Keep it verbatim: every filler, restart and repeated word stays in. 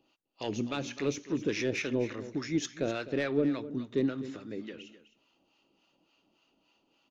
Els mascles protegeixen els refugis que atreuen o contenen femelles.